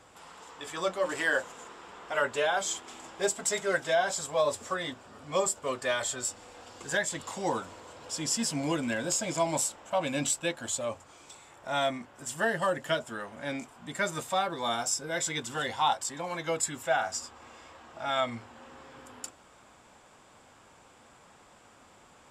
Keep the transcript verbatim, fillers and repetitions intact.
If you look over here at our dash, this particular dash, as well as pretty most boat dashes, is actually cord. So you see some wood in there. This thing's almost probably an inch thick or so. Um, it's very hard to cut through, and because of the fiberglass, it actually gets very hot, so you don't want to go too fast. Um,